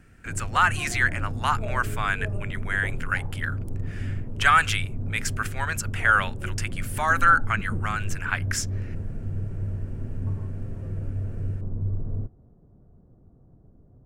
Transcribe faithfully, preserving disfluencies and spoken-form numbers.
but it's a lot easier and a lot more fun when you're wearing the right gear. Janji makes performance apparel that'll take you farther on your runs and hikes.